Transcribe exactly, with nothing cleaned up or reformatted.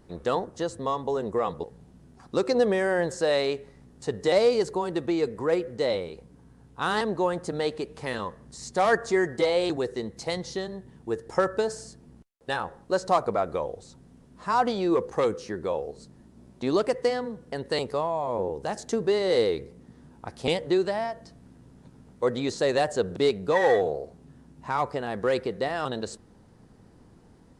Don't just mumble and grumble. Look in the mirror and say, today is going to be a great day. I'm going to make it count. Start your day with intention, with purpose. Now, let's talk about goals. How do you approach your goals? Do you look at them and think, oh, that's too big. I can't do that? Or do you say, that's a big goal. How can I break it down into